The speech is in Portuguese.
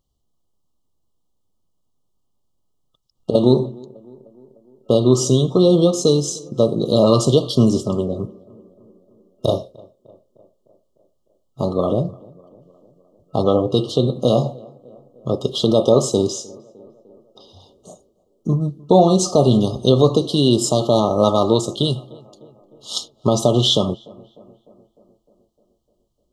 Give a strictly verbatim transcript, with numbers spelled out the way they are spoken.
Pego, pego o cinco e aí vem o seis. Ela lança dia quinze, se não me engano. É. Agora. Agora eu vou ter que chegar. É. Vai ter que chegar até o seis. Bom, é isso, carinha. Eu vou ter que sair pra lavar a louça aqui. Mais tarde eu te chamo.